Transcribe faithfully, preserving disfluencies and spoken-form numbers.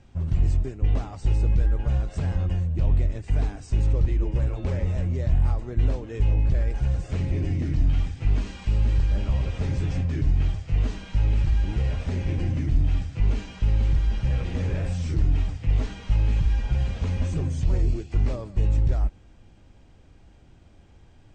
It's been a while since I've been around town. Y'all getting fast since Carlito went away. And yeah, I reloaded, okay? I'm thinking of you and all the things that you do. Yeah, I'm thinking of you. Hell yeah, that's true. So swing with the love that you got.